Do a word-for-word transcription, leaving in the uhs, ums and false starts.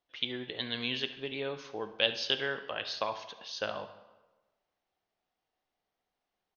appeared in the music video for "Bedsitter" by Soft Cell.